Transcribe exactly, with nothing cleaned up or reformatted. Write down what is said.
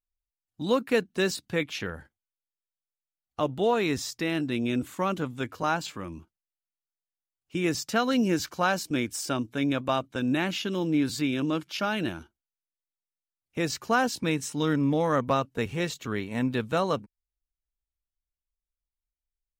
Look at this picture. A boy is standing in front of the classroom. He is telling his classmates something about the National Museum of China. His classmates learn more about the history and develop